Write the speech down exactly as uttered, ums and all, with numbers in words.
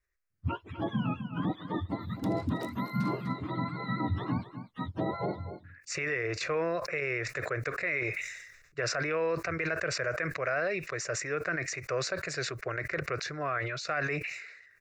Sí, de hecho, eh, te cuento que ya salió también la tercera temporada y pues ha sido tan exitosa que se supone que el próximo año sale